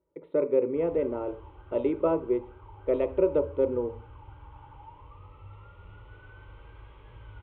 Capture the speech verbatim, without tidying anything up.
ਸਰਗਰਮੀਆਂ ਦੇ ਨਾਲ ਅਲੀਬਾਗ ਵਿੱਚ ਕਲੈਕਟਰ ਦਫ਼ਤਰ ਨੂੰ